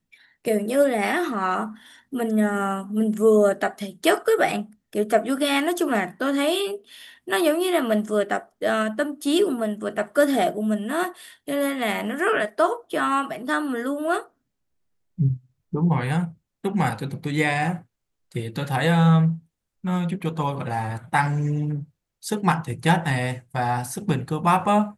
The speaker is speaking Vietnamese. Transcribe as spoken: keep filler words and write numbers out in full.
Kiểu như là họ mình ờ, mình vừa tập thể chất các bạn, kiểu tập yoga nói chung là tôi thấy nó giống như là mình vừa tập ờ, tâm trí của mình vừa tập cơ thể của mình đó, cho nên là nó rất là tốt cho bản thân mình luôn á. Ừ, đúng rồi á. Lúc mà tôi tập tôi á thì tôi thấy ờ, nó giúp cho tôi gọi là tăng sức mạnh thể chất này và sức bền cơ bắp á.